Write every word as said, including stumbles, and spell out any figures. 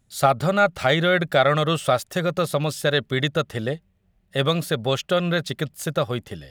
ସାଧନା thyroid କାରଣରୁ ସ୍ୱାସ୍ଥ୍ୟଗତ ସମସ୍ୟାରେ ପୀଡ଼ିତ ଥିଲେ ଏବଂ ସେ ବୋଷ୍ଟନରେ ଚିକିତ୍ସିତ ହୋଇଥିଲେ ।